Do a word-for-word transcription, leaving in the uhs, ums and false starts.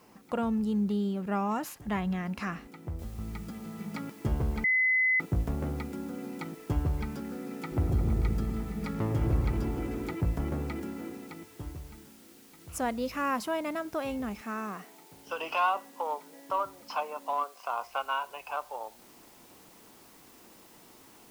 กรมยินดีรอสรายงานค่ะสวัสดีค่ะช่วยแนะนำตัวเองหน่อยค่ะสวัสดีครับผมต้นชัยพรศาสนะนะครับผม